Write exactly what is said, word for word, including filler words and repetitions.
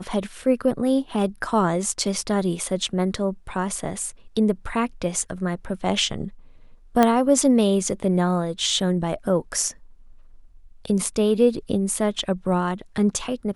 had frequently had cause to study such mental process in the practice of my profession, but I was amazed at the knowledge shown by Oakes. Instated in such a broad, untechnical